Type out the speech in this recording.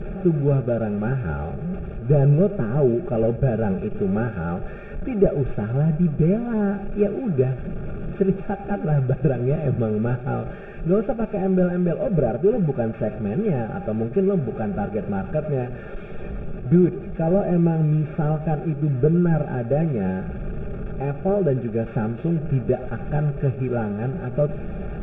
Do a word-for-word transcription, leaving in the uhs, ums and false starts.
sebuah barang mahal dan lo tahu kalau barang itu mahal, tidak usahlah dibela. Ya udah, ceritakanlah barangnya emang mahal. Gak usah pakai embel-embel. Oh berarti lo bukan segmennya, atau mungkin lo bukan target marketnya. Dude, kalau emang misalkan itu benar adanya, Apple dan juga Samsung tidak akan kehilangan atau